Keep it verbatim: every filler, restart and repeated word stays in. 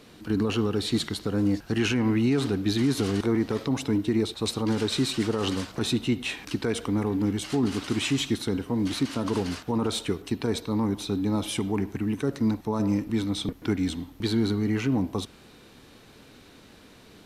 Предложила российской стороне режим въезда безвизовый. Говорит о том, что интерес со стороны российских граждан посетить Китайскую Народную Республику в туристических целях, он действительно огромный. Он растет. Китай становится для нас все более привлекательным в плане бизнеса и туризма. Безвизовый режим, он позволяет